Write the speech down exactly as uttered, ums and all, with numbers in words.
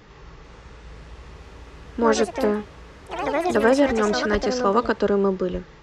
Может, давай вернемся на те слова, которые мы были.